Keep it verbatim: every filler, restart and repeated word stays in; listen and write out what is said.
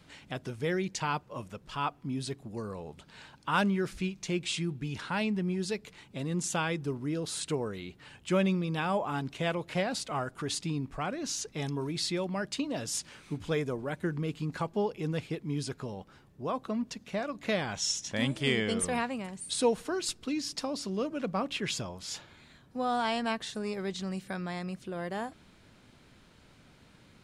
at the very top of the pop music world. On Your Feet takes you behind the music and inside the real story. Joining me now on Cattlecast are Christine Pradis and Mauricio Martinez, who play the record-making couple in the hit musical. Welcome to Cattlecast. Thank hey, you. Thanks for having us. So first, please tell us a little bit about yourselves. Well, I am actually originally from Miami, Florida.